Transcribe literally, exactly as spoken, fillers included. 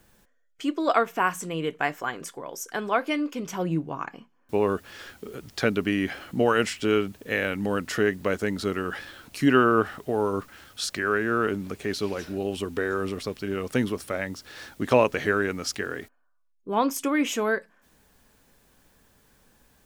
People are fascinated by flying squirrels, and Larkin can tell you why. People are, uh, tend to be more interested and more intrigued by things that are cuter or scarier. In the case of like wolves or bears or something, you know, things with fangs. We call it the hairy and the scary. Long story short,